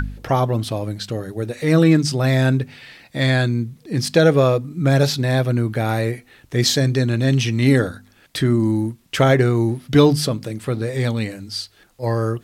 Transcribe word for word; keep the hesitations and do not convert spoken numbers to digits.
problem-solving story where the aliens land, and instead of a Madison Avenue guy, they send in an engineer to try to build something for the aliens or